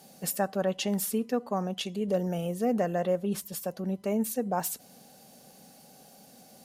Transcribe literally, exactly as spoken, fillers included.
È stato recensito come C D del mese dalla rivista statunitense Bass